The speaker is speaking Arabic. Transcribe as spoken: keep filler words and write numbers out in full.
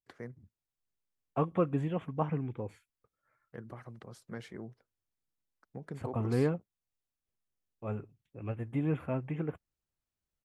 فين؟ اكبر جزيرة في البحر المتوسط. البحر المتوسط، ماشي قول. ممكن قبرص. صقلية ولا؟ ما تديني الخ- هديك